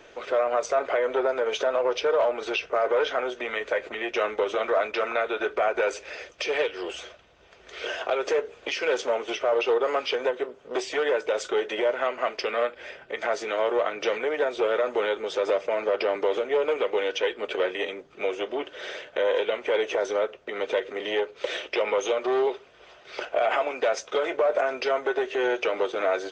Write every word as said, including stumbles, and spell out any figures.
محترم هستن پیام دادن نوشتن آقا چرا آموزش پرورش هنوز بیمه تکمیلی جانبازان رو انجام نداده بعد از چهل روز؟ البته ایشون اسم آموزش پرورش آوردن، من شنیدم که بسیاری از دستگاه دیگر هم همچنان این هزینه ها رو انجام نمیدن. ظاهرا بنیاد مستضعفان و جانبازان یا نمیدونم بنیاد شهید متولی این موضوع بود اعلام کرده که هزینه بیمه تکمیلی جانبازان رو همون دستگاهی باید انجام بده که جانبازان عزیز